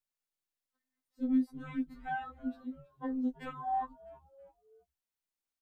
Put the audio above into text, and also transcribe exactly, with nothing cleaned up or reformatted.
There is no count on the dawn.